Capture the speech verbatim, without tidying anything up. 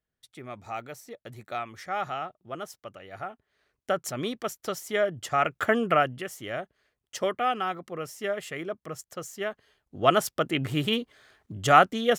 पश्चिमभागस्य अधिकांशाः वनस्पतयः तत्समीपस्थस्य झार्खण्ड्राज्यस्य छोटानागपुरस्य शैलप्रस्थस्य वनस्पतिभिः जातीयसम्पत्तिः